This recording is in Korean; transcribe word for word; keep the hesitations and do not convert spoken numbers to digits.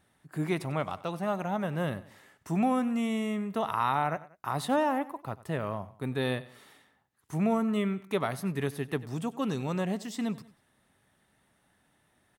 그게 정말 맞다고 생각을 하면은 부모님도 아, 아셔야 할 것 같아요. 근데 부모님께 말씀드렸을 때 무조건 응원을 해주시는 부...